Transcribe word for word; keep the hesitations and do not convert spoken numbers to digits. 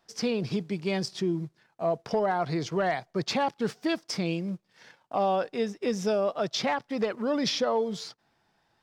sixteen, he begins to uh, pour out his wrath. But chapter fifteen uh, is, is a, a chapter that really shows